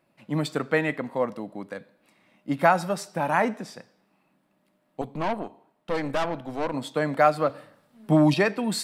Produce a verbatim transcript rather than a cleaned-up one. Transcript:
Имаш търпение към хората около теб. И казва, старайте се. Отново, той им дава отговорност. Той им казва, положете